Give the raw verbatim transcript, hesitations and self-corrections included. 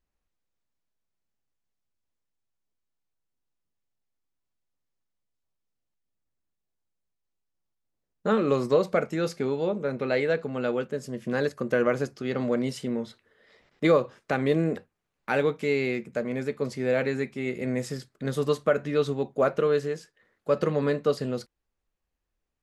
No, los dos partidos que hubo, tanto la ida como la vuelta en semifinales contra el Barça estuvieron buenísimos. Digo, también algo que, que también es de considerar es de que en ese, en esos dos partidos hubo cuatro veces, cuatro momentos en los